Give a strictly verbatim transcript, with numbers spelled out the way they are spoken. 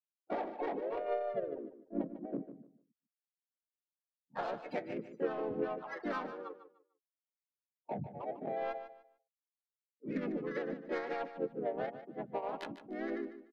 We're going to start off with the rest of the boxes.